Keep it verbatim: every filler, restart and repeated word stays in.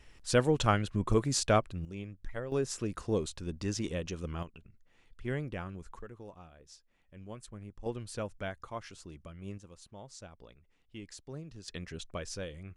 Several times Mukoki stopped and leaned perilously close to the dizzy edge of the mountain, peering down with critical eyes, and once when he pulled himself back cautiously by means of a small sapling, he explained his interest by saying,